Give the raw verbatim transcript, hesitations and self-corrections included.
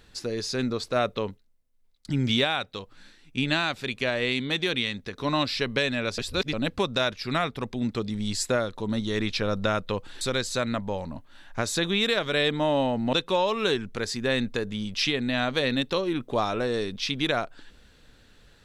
sta essendo stato inviato in Africa e in Medio Oriente, conosce bene la situazione e può darci un altro punto di vista, come ieri ce l'ha dato la professoressa Anna Bono. A seguire avremo Modecol, il presidente di C N A Veneto, il quale ci dirà